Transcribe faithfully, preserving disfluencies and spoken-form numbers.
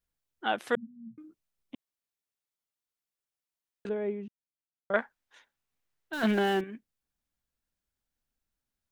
Uh, for I use and then